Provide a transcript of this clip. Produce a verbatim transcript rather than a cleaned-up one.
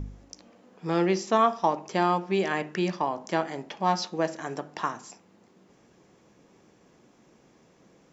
Marrison Hotel V I P Hotel and Tuas West Underpass